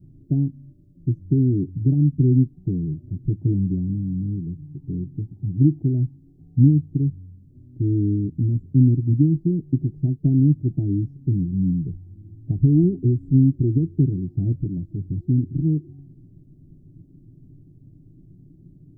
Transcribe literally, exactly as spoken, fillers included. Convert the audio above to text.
este gran producto del café colombiano, uno de los productos agrícolas nuestros que nos enorgullece y que exalta a nuestro país en el mundo. Café U es un proyecto realizado por la Asociación Red